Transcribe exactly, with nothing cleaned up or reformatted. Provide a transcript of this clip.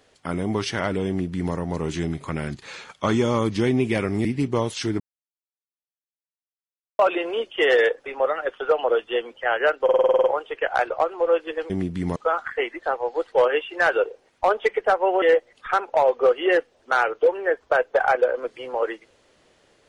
علائم باشه علائمی بیمارا مراجعه میکنند. آیا جای نگرانی دیدی باز شده؟ حالینی که بیماران ابتدا مراجعه میکردن با آنچه که الان مراجعه میکنن خیلی تفاوت فاحشی نداره. آنچه که تفاوت هم آگاهی مردم نسبت به علائم بیماری